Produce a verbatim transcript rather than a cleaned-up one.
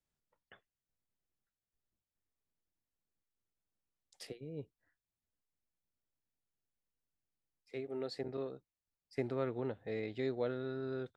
Sí, sí, no siendo, sin duda alguna. Eh, yo igual